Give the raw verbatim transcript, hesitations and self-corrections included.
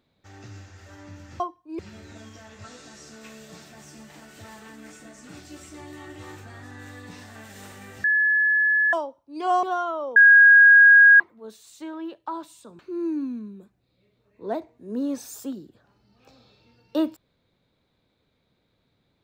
Oh, no. Oh, no! That was silly awesome. Hmm. Let me see. It's